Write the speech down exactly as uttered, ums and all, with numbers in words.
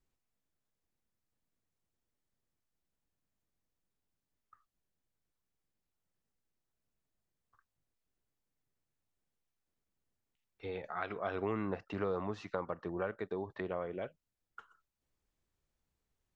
Eh, ¿al- ¿algún estilo de música en particular que te guste ir a bailar?